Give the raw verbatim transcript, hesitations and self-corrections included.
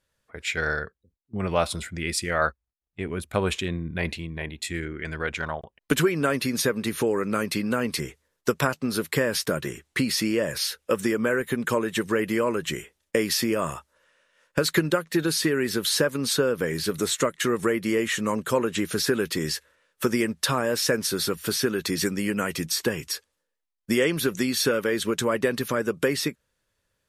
quite sure. One of the last ones from the A C R. It was published in nineteen ninety-two in the Red Journal. Between nineteen seventy-four and nineteen ninety, the Patterns of Care Study, P C S, of the American College of Radiology, A C R, has conducted a series of seven surveys of the structure of radiation oncology facilities for the entire census of facilities in the United States. The aims of these surveys were to identify the basic